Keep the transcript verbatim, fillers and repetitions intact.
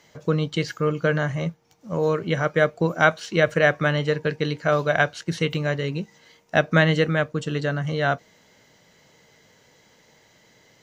आपको नीचे स्क्रॉल करना है और यहाँ पे आपको ऐप्स या फिर ऐप मैनेजर करके लिखा होगा, ऐप्स की सेटिंग आ जाएगी। ऐप मैनेजर में आपको चले जाना है। या